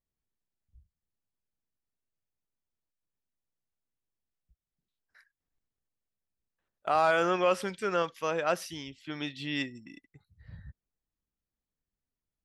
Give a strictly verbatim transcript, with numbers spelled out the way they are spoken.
Ah, eu não gosto muito não. Fa- Assim, filme de.